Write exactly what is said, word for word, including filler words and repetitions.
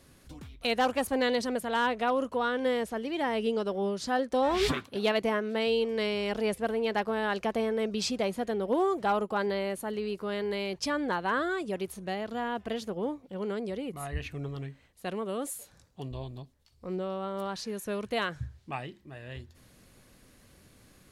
Eta aurkezpenean esan bezala, gaurkoan zaldibira egingo dugu salto. Hilabetean behin herri ezberdinetako alkateen bisita izaten dugu. Gaurkoan zaldibikoen txanda da. Joritz Berra prest dugu. Egunon, Joritz? Bai, egun ondo nahi. Zer moduz? Ondo, ondo. Ondo hasi duzu urtea? Bai, bai, bai.